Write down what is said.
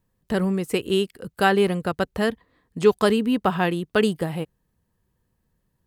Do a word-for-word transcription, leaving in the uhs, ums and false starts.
پتھروں میں سے ایک کالے رنگ کا پتھر جو قریبی پہاڑی پڑی کا ہے ۔